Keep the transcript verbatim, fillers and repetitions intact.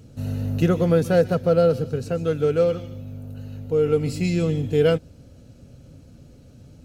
Quiero comenzar estas palabras expresando el dolor por el homicidio de un integrante